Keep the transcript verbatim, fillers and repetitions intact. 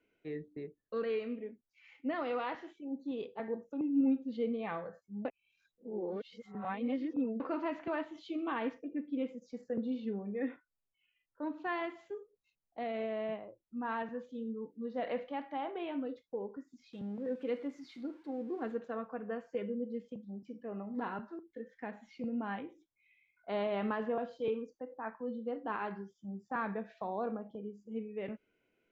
esse. Lembro. Não, eu acho assim que a Globo foi muito genial, assim. Oxe, eu confesso que eu assisti mais porque eu queria assistir Sandy Júnior. Confesso. É, mas assim, no, no, eu fiquei até meia-noite e pouco assistindo. Eu queria ter assistido tudo, mas eu precisava acordar cedo no dia seguinte, então não dava para ficar assistindo mais. É, mas eu achei um espetáculo de verdade, assim, sabe? A forma que eles reviveram